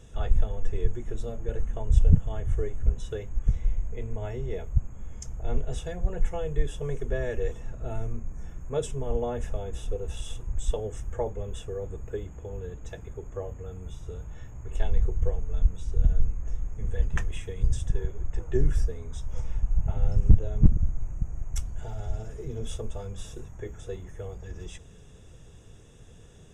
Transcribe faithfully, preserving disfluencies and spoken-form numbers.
I can't hear because I've got a constant high frequency in my ear. And I say I want to try and do something about it. Um, most of my life I've sort of solved problems for other people, uh, technical problems, uh, mechanical problems, um, inventing machines to, to do things. And um, uh, you know, sometimes people say you can't do this.